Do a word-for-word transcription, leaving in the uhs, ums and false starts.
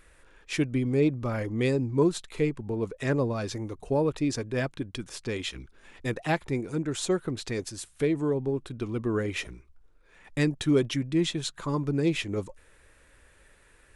should be made by men most capable of analyzing the qualities adapted to the station and acting under circumstances favorable to deliberation, and to a judicious combination of